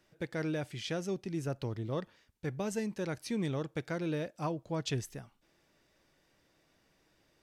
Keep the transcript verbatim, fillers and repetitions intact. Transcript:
pe care le afișează utilizatorilor pe baza interacțiunilor pe care le au cu acestea.